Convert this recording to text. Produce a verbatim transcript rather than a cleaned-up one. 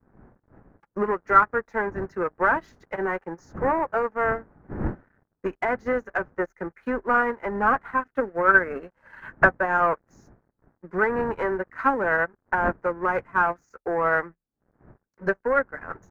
little dropper turns into a brush, and I can scroll over the edges of this compute line and not have to worry about bringing in the color of the lighthouse or the foreground.